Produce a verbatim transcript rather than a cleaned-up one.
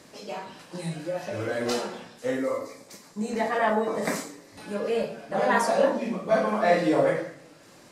eh loolu. nii de xanaa mooy yow eh dama laa soxla. bàyyi ma ma ay yow rek.